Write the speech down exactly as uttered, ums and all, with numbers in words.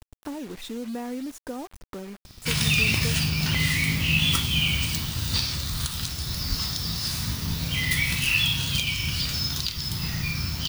I wish you would marry Miss Garthwaite, said Midwinter.